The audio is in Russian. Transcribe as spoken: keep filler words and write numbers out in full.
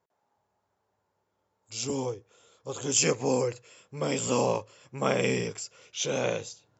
джой отключи пульт мейзу мx шесть